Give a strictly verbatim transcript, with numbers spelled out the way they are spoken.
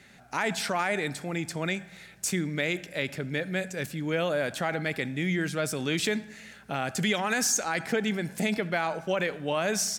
I tried in twenty twenty to make a commitment, if you will, uh, try to make a New Year's resolution. Uh, to be honest, I couldn't even think about what it was.